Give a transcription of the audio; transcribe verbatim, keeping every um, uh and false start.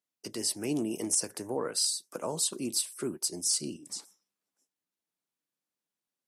It is mainly insectivorous, but also eats fruits and seeds.